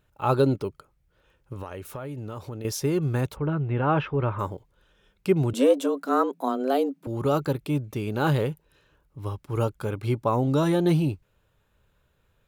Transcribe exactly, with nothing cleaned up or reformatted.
आगंतुक "Y phi न होने से मैं थोड़ा निराश हो रहा हूँ कि मुझे जो काम ऑनलाइन पूरा करके देना है वह पूरा कर भी पाऊँगा या नहीं।"